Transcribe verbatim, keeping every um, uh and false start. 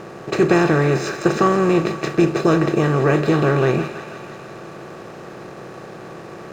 Two batteries. The phone needed to be plugged in regularly.